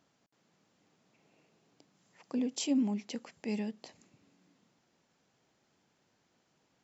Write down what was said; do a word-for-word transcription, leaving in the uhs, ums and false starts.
включи мультик вперед